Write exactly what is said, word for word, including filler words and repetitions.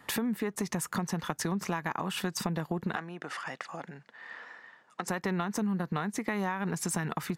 fünfundvierzig das Konzentrationslager Auschwitz von der Roten Armee befreit worden. Und seit den neunzehnhundertneunziger Jahren ist es ein offizielles